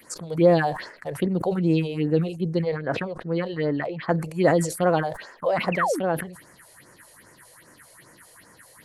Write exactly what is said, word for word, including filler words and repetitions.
اسمه ده. كان فيلم كوميدي جميل جدا، يعني من الافلام الكوميديه اللي لاي حد جديد عايز يتفرج على، او اي حد عايز يتفرج على فيلم